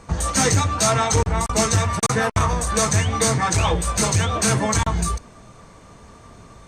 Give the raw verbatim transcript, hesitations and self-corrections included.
Lo tengo callado, lo tengo